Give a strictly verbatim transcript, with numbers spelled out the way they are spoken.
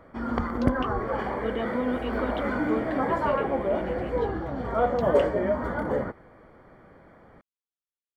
Bodabono e got mabor kabisa e bworo ni richo.